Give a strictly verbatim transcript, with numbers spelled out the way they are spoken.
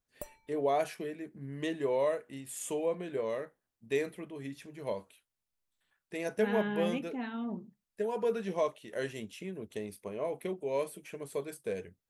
Eu acho ele melhor e soa melhor dentro do ritmo de rock. Tem até uma Ah, banda, legal. tem uma banda de rock argentino, que é em espanhol, que eu gosto, que chama Soda Stereo.